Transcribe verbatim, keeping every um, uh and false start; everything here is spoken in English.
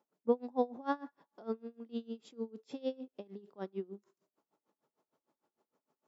Bông Hô Hoa, Eng Lee Shu Che, and Lee Kuan Yew.